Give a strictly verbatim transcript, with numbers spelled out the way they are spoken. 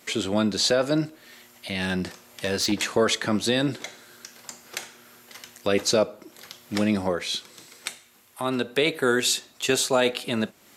Horses one to seven, and as each horse comes in, lights up winning horse. On the Bakers, just like in the